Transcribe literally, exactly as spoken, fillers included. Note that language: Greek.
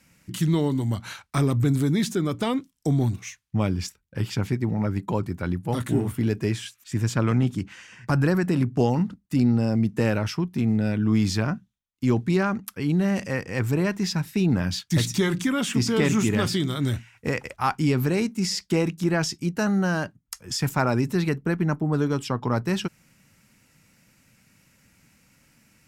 κοινό όνομα. Αλλά Μπενβενίστε Νατάν ο μόνος. Μάλιστα. Έχεις αυτή τη μοναδικότητα λοιπόν. Ακριβώς. Που οφείλεται ίσως στη Θεσσαλονίκη. Παντρεύεται λοιπόν την μητέρα σου, την Λουίζα, η οποία είναι Εβραία της Αθήνας. Της Κέρκυρας, η οποία ζούσε στην Αθήνα. Ναι. Ε, οι Εβραίοι της Κέρκυρας ήταν σεφαραδίτες, γιατί πρέπει να πούμε εδώ για τους ακροατές